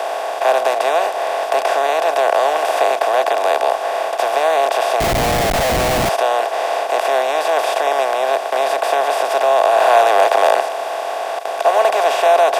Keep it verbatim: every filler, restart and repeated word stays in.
How did they do it? They created their own fake record label. It's a very interesting theory. Rolling Stone. If you're a user of streaming music music services at all, I highly recommend. I want to give a shout out to